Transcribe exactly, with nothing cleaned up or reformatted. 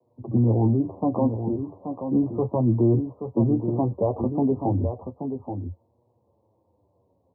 numéro mille cinquante-huit, mille soixante-deux et mille soixante-quatre sont défendus.